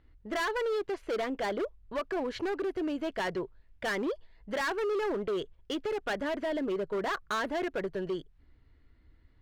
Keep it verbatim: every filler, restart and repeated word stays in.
ద్రావణీయత స్థిరాంకాలు ఒక్క ఉష్ణోగ్రత మీదే కాదు, కానీ ద్రావణిలో ఉండే ఇతర పదార్థాల మీద కూడా ఆధారపడుతుంది.